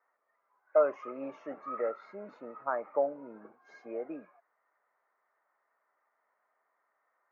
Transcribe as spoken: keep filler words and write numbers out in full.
二十一世纪的新形态公民协力